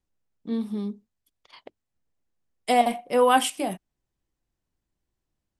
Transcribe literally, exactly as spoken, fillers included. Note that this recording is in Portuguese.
Uhum. É, eu acho que é.